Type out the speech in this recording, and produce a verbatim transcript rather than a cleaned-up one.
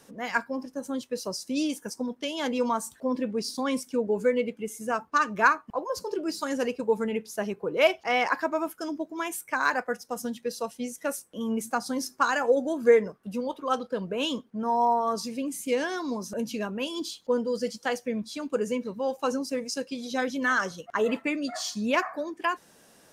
né, a contratação de pessoas físicas, como tem ali umas contribuições que o governo ele precisa pagar, algumas contribuições ali que o governo ele precisa recolher, é, acabava ficando um pouco mais cara a participação de pessoas físicas em licitações para o governo. De um outro lado também, nós vivenciamos antigamente, quando os editais permitiam, por exemplo, vou fazer um serviço aqui de jardinagem, aí ele permitia contratar